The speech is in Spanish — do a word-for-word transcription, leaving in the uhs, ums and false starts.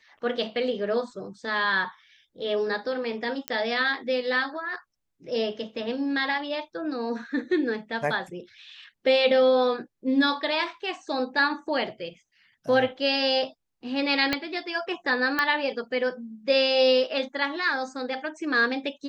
porque es peligroso. O sea, eh, una tormenta a mitad de a- del agua, eh, que estés en mar abierto, no, no está Exacto. fácil. Pero no creas que son tan fuertes, Ajá. porque generalmente yo te digo que están a mar abierto, pero de el traslado son de aproximadamente